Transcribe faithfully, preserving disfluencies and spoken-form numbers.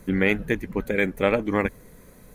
di poter entrare ad una